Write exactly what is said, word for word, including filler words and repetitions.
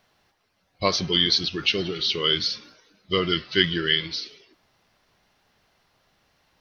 Possible uses were children's toys, votive figurines.